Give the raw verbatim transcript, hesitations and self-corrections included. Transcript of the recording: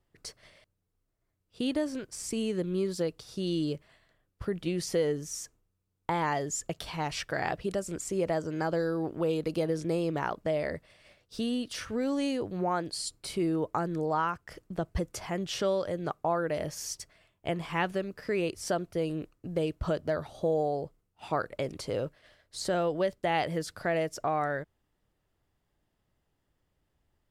He doesn't see the music he produces as a cash grab. He doesn't see it as another way to get his name out there. He truly wants to unlock the potential in the artist and have them create something they put their whole heart into. So with that, his credits are